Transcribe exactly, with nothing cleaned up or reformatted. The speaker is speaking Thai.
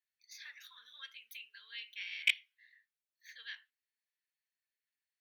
ฉันขอโทษจริงๆนะเว้ยแกคือแบบ